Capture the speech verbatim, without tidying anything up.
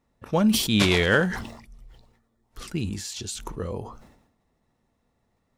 One here. Please just grow.